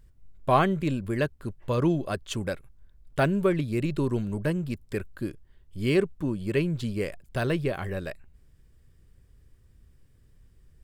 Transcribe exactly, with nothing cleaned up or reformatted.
பாண்டில் விளக்குப் பரூஅச் சுடர் தண்வளி எரிதொறும் நுடங்கித் தெற்கு ஏர்பு இறைஞ்சிய தலய அழல